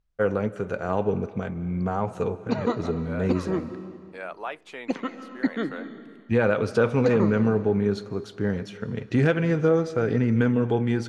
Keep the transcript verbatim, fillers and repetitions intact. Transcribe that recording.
length of the album with my mouth open. It was amazing. Yeah, life-changing experience, right? Yeah, that was definitely a memorable musical experience for me. Do you have any of those? Uh, any memorable music